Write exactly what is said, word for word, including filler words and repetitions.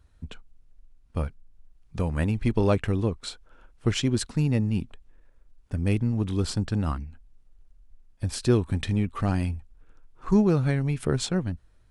But, though many people liked her looks, for she was clean and neat, the maiden would listen to none, and still continued crying, "Who will hire me for a servant?